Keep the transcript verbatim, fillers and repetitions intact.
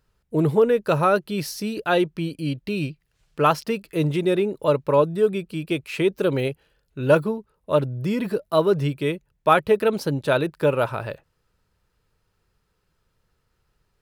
उन्होंने कहा कि सीआईपीईटी प्लास्टिक इंजीनियरिंग और प्रौद्योगिकी के क्षेत्र में लघु और दीर्घ अवधि के पाठ्यक्रम संचालित कर रहा है।